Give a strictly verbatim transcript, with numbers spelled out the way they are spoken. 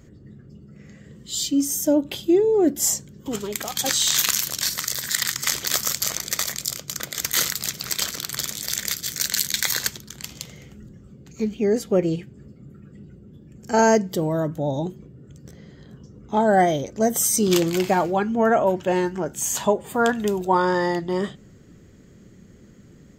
She's so cute. Oh my gosh. And here's Woody. Adorable. All right, let's see. We got one more to open. Let's hope for a new one.